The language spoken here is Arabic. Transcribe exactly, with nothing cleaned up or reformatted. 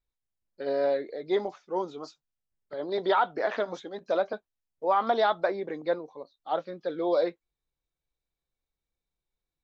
جيم اوف ثرونز مثلا، فاهمني؟ بيعبي اخر موسمين ثلاثه هو عمال يعبي اي برنجان وخلاص، عارف انت اللي هو ايه.